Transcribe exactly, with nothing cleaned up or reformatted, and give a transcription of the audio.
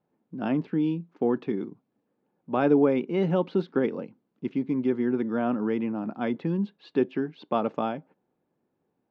nine three four two. By the way, it helps us greatly if you can give Ear to the Ground a rating on iTunes, Stitcher, Spotify.